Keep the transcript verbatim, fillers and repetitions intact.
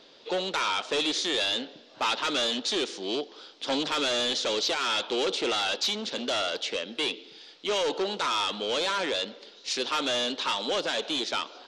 攻打非利士人，把他们制服，从他们手下夺取了京城的权柄，又攻打摩押人，使他们躺卧在地上，